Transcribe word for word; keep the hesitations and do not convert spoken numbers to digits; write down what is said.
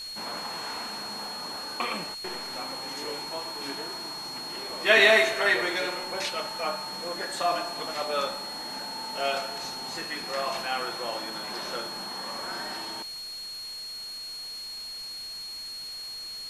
Yeah, yeah, he's great. We're going to we'll get Simon to come and have a uh, sit in for half an hour as well, you know. So.